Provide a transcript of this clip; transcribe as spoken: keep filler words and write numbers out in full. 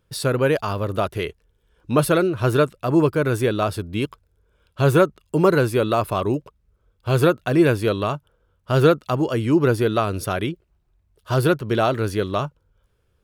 سربرآوردہ تھے مثلاً حضرت ابوبکرؓ صدیق، حضرت عمرؓ فاروق، حضرت علیؓ، حضرت ابو ایوبؓ انصاری، حضرت بلالؓ.